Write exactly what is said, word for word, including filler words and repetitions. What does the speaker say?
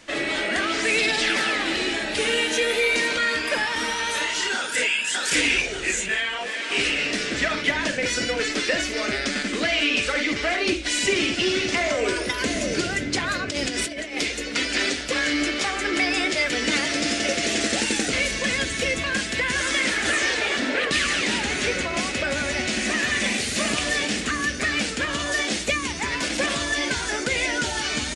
Some noise for this one. Ladies, are you ready? C E A. Good job in the city. Working for the man every night. Big wheels keep on turning. Keep on burning. Burning, rolling, all right, rolling, yeah, rolling on the river.